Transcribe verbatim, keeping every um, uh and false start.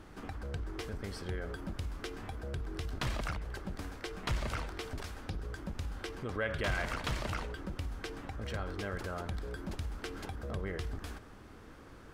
Good things to do. The red guy. My job is never done. Oh, weird.